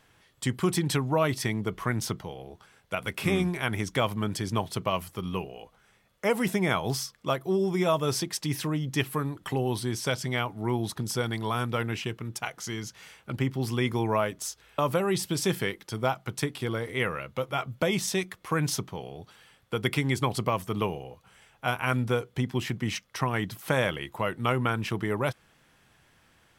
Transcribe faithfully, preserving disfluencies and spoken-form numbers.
to put into writing the principle that the king mm. and his government is not above the law. Everything else, like all the other sixty-three different clauses setting out rules concerning land ownership and taxes and people's legal rights, are very specific to that particular era. But that basic principle that the king is not above the law uh, and that people should be tried fairly, quote, no man shall be arrested.